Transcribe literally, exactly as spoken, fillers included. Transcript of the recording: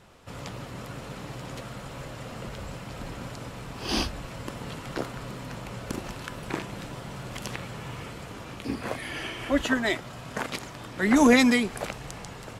What's your name? Are you Hindi?